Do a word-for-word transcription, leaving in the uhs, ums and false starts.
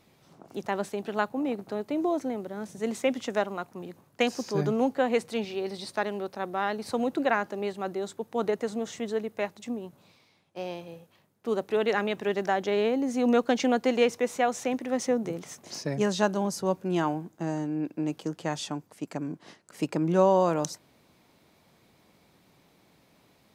E estava sempre lá comigo. Então, eu tenho boas lembranças. Eles sempre estiveram lá comigo, o tempo Sim. todo. Nunca restringi eles de estarem no meu trabalho. E sou muito grata mesmo a Deus por poder ter os meus filhos ali perto de mim. É, tudo, a, priori, a minha prioridade é eles e o meu cantinho no ateliê especial sempre vai ser o deles. Sim. E eles já dão a sua opinião uh, naquilo que acham que fica, que fica melhor? Ou...